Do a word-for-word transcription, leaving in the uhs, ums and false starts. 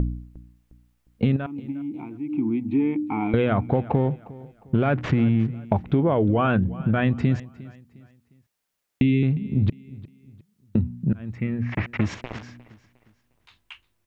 Nnamdi Azikiwe jẹ́ ààrẹ àkọ́kọ́ láti October first nineteen sixty sí nineteen sixty-six.